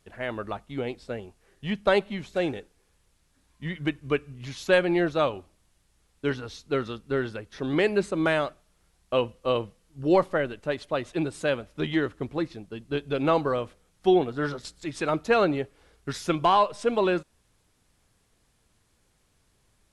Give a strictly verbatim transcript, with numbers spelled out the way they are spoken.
hammered like you ain't seen. You think you've seen it, you, but but you're seven years old. There's a there's a there's a tremendous amount of of warfare that takes place in the seventh, the year of completion, the the, the number of fullness. There's a, he said, I'm telling you, there's symbol, symbolism.